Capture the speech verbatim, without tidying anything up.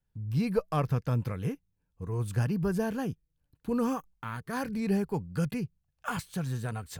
Gig अर्थतन्त्रले रोजगारी बजारलाई पुनः आकार दिइरहेको गति आश्चर्यजनक छ।